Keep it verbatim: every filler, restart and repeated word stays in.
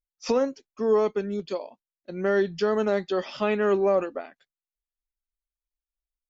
Flint grew up in Utah and married German actor Heiner Lauterbach.